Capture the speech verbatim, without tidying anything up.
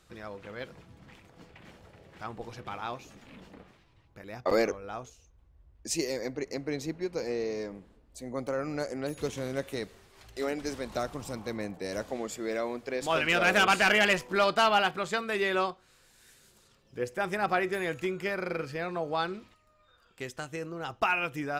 Tenía algo que ver. Estaban un poco separados. Peleas por todos lados. Sí, en, en principio eh, se encontraron en una, en una situación en la que iban en desventaja constantemente. Era como si hubiera un tres. Madre mía, otra vez en la parte de arriba le explotaba la explosión de hielo. Distancia en Apparition y el Tinker, señor No One, que está haciendo una partida.